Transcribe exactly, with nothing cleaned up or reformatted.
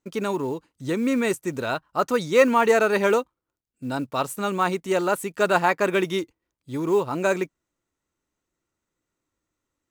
ಬ್ಯಾಂಕಿನವ್ರು ಎಮ್ಮಿ ಮೇಯ್ಸ್ತಿದ್ರ ಅಥ್ವಾ ಏನ್ ಮಾಡ್ಯಾರರೇ ಹೇಳು, ನನ್ ಪರ್ಸನಲ್ ಮಾಹಿತಿಯಲ್ಲಾ ಸಿಕ್ಕದ ಹ್ಯಾಕರ್ಗಳಿಗಿ, ಇವ್ರು ಹಂಗಾಗ್ಲಿಕ್ಕಿ.